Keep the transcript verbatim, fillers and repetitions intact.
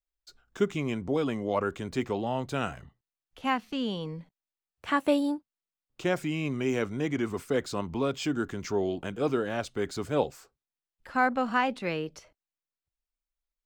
Cooking in boiling water can take a long time. Caffeine. 咖啡因 Caffeine may have negative effects on blood sugar control and other aspects of health. Carbohydrate.